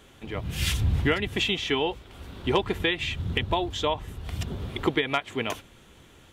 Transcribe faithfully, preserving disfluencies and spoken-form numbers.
Job. You're only fishing short, you hook a fish, it bolts off, it could be a match winner.